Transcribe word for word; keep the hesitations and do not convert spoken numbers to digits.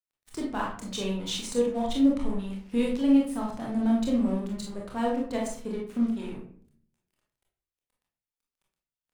Stood back to Jane as she stood watching the pony hurtling itself down the mountain road until the cloud of dust hid it from view.